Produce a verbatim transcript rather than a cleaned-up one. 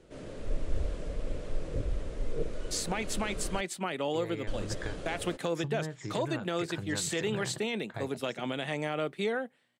Smite, smite, smite, smite all over the place. That's what COVID does. COVID knows if you're sitting or standing. COVID's like, I'm going to hang out up here.